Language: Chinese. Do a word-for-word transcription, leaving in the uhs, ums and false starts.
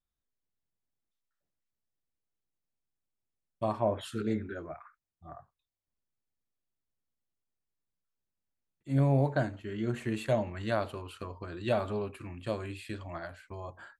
发号施令，对吧？啊，因为我感觉，尤其像我们亚洲社会的亚洲的这种教育系统来说，